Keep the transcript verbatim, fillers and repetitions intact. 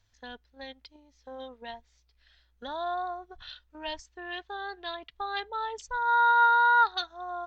aplenty, so rest, love, rest through the night by my side.